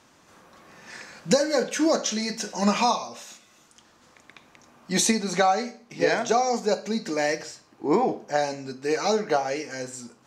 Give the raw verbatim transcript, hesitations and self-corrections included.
Then we have two athletes on a half. You see this guy? He yeah. has just the athlete legs. Ooh. And the other guy has